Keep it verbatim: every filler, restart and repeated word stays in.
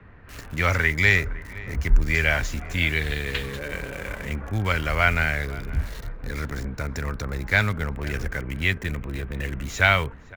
Yo arreglé eh, que pudiera asistir eh, en Cuba, en La Habana, el, el representante norteamericano, que no podía sacar billete, no podía tener visado.